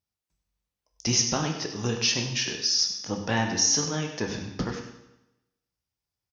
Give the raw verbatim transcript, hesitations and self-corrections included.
Despite the changes, the band is still active and performing.